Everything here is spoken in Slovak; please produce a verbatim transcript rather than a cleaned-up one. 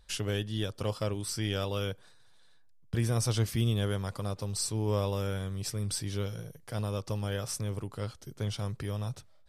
Švédi a trocha Rusi, ale priznám sa, že Fíni neviem, ako na tom sú, ale myslím si, že Kanada to má jasne v rukách, ten šampionát.